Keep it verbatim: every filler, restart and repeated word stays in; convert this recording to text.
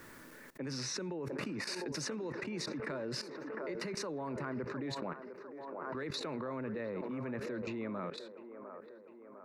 And this is a symbol of peace. It's a symbol of peace because it takes a long time to produce one. Grapes don't grow in a day, even if they're G M Os.